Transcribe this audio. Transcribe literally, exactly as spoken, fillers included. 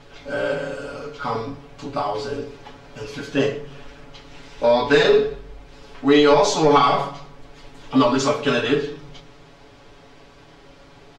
uh, come two thousand fifteen. Uh, then we also have another list of candidates